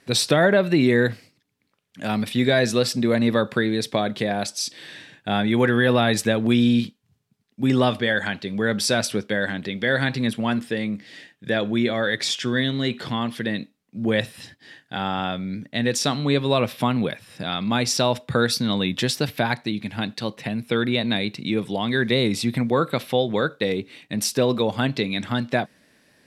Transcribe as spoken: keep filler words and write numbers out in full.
The start of the year, um, if you guys listened to any of our previous podcasts, uh, you would have realized that we we love bear hunting. We're obsessed with bear hunting. Bear hunting is one thing that we are extremely confident with, um, and it's something we have a lot of fun with. Uh, myself personally, just the fact that you can hunt till ten thirty at night, you have longer days, you can work a full work day and still go hunting and hunt that